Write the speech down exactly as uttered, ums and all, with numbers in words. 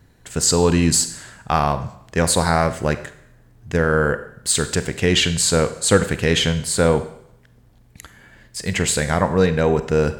facilities. Um, they also have like their certification. So certification. So it's interesting. I don't really know what the